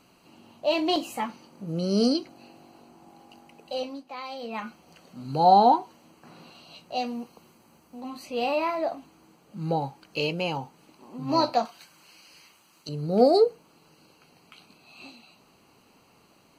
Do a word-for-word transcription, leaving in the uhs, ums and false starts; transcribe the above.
E mesa. Mi. E mitaera. Mo. E considerado. Mo. M O. Moto. Y mu.